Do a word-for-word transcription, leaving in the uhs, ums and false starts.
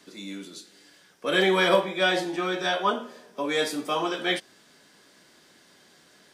that he uses. But anyway, I hope you guys enjoyed that one. Hope you had some fun with it. Make